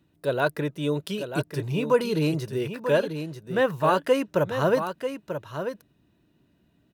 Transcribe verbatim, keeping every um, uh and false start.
कलाकृतियों की इतनी बड़ी रेंज देखकर मैं वाकई प्रभावित प्रभावित